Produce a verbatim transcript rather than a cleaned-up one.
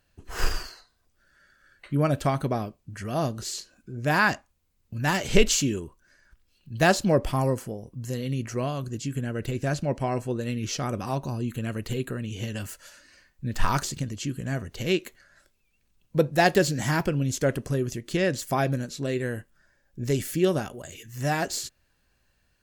You want to talk about drugs? That, when that hits you, that's more powerful than any drug that you can ever take. That's more powerful than any shot of alcohol you can ever take or any hit of an intoxicant that you can ever take. But that doesn't happen when you start to play with your kids. Five minutes later, they feel that way. That's